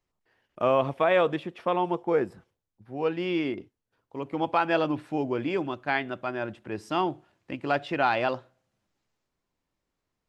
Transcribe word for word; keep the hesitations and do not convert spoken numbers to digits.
Ô, Rafael, deixa eu te falar uma coisa. Vou ali, coloquei uma panela no fogo ali, uma carne na panela de pressão, tem que ir lá tirar ela.